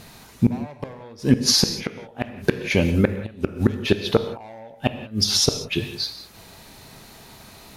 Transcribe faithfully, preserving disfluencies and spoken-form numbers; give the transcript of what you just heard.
Marlborough's insatiable ambition made him the richest of all Anne's subjects.